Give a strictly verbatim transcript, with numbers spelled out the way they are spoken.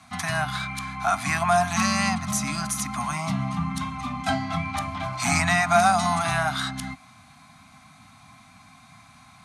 אוויר מלא בציוץ ציפורים, הנה באורח